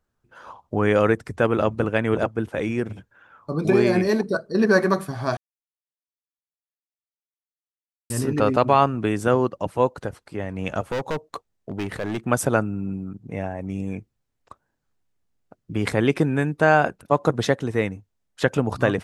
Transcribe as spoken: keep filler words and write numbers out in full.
وقريت كتاب الاب الغني والاب الفقير. طب انت ايه يعني، ايه اللي بتا... ايه اللي بيعجبك في ح- يعني ايه اللي ده بي... طبعا بيزود افاق تفك يعني افاقك، وبيخليك مثلا يعني بيخليك ان انت تفكر بشكل تاني، بشكل اه. مختلف.